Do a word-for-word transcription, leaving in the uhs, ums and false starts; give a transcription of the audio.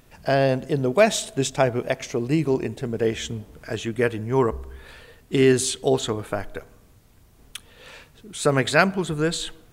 And in the West, this type of extra-legal intimidation, as you get in Europe, is also a factor. Some examples of this: